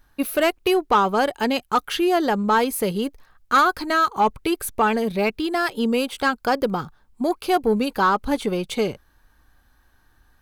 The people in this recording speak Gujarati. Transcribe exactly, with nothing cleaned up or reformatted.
રિફ્રેક્ટિવ પાવર અને અક્ષીય લંબાઈ સહિત આંખના ઓપ્ટિક્સ પણ રેટિના ઇમેજના કદમાં મુખ્ય ભૂમિકા ભજવે છે.